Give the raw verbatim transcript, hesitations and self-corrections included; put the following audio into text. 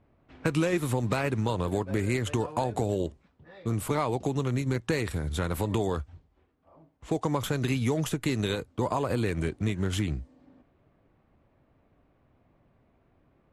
Het leven van beide mannen wordt beheerst door alcohol. Hun vrouwen konden er niet meer tegen en zijn er vandoor. Fokke mag zijn drie jongste kinderen door alle ellende niet meer zien.